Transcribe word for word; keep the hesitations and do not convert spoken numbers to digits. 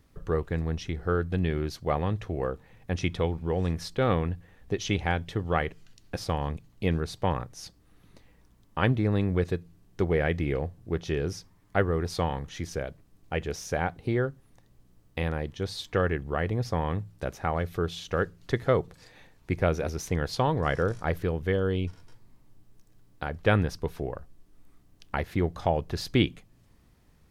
broken when she heard the news while on tour, and she told Rolling Stone that she had to write a song in response. I'm dealing with it the way I deal, which is, I wrote a song, she said. I just sat here and I just started writing a song. That's how I first start to cope. Because as a singer-songwriter, I feel very, I've done this before. I feel called to speak.